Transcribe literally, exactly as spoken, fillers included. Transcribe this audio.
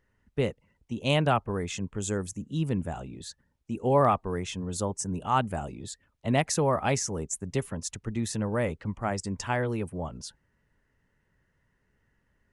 bit. The AND operation preserves the even values. The OR operation results in the odd values. An X O R isolates the difference to produce an array comprised entirely of ones.